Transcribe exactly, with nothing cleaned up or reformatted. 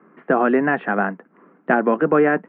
استحاله نشوند. در واقع باید